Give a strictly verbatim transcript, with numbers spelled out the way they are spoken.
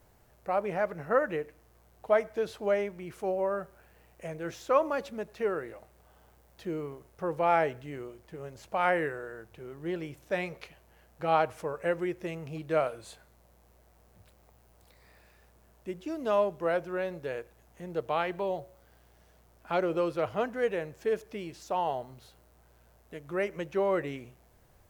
Probably haven't heard it quite this way before, and there's so much material to provide you, to inspire, to really thank God for everything He does. Did you know, brethren, that in the Bible, out of those one hundred fifty Psalms, the great majority